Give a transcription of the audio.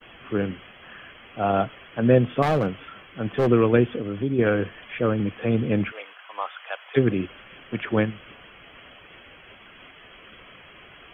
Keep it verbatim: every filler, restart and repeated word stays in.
grim. Uh, and then silence until the release of a video showing the team entering Hamas captivity, which went